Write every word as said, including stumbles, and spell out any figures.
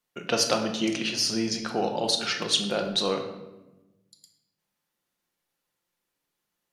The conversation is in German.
dass damit jegliches Risiko ausgeschlossen werden soll.